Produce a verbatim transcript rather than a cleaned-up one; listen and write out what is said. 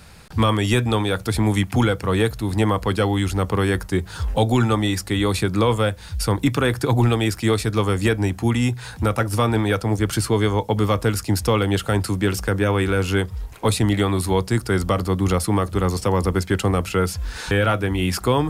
Mamy jedną, jak to się mówi, pulę projektów, nie ma podziału już na projekty ogólnomiejskie i osiedlowe. Są i projekty ogólnomiejskie i osiedlowe w jednej puli. Na tak zwanym, ja to mówię przysłowiowo, obywatelskim stole mieszkańców Bielska-Białej leży osiem milionów złotych. To jest bardzo duża suma, która została zabezpieczona przez Radę Miejską.